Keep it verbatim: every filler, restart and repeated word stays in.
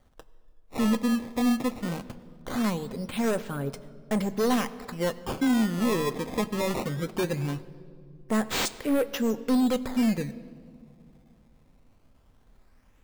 He had been faint-listening, cowed and terrified, and had lacked the two years of separation had given her. That spiritual independence